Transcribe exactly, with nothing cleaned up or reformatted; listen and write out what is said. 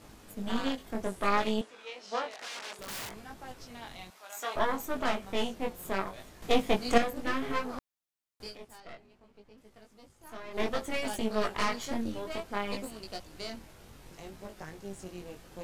needed for the body. What? So also by faith itself, if it does not have, it's dead. So I'm able to receive what action multiplies. È importante inserire